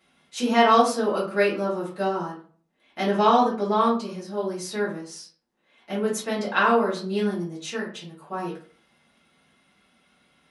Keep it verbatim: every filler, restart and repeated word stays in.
She had also a great love of God and of all that belonged to his holy service, and would spend hours kneeling in the church in the quiet.